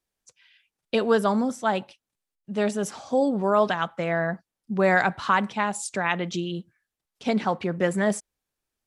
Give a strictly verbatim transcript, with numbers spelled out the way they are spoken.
it was almost like there's this whole world out there where a podcast strategy can help your business.